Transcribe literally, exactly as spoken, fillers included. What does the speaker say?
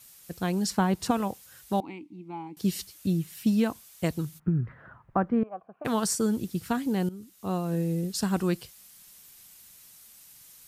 drengenes far i tolv år, hvor I var gift i fire af dem. Mm. Og det er altså fem år siden, I gik fra hinanden, og øh, så har du ikke